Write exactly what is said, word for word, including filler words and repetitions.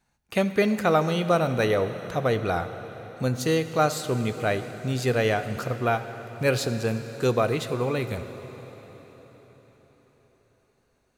Campaign खालामै बारान्दायाव थाबायब्ला मोनसे क्लास रुमनिफ्राय निजिराया ओंखारब्ला नेर्सोनजों गोबारै सौदावलायगोन।